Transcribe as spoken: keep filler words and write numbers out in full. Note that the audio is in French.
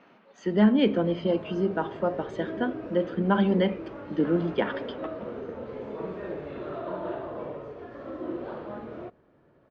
Ce dernier est en effet accusé parfois par certains d'être une marionnette de l'oligarque.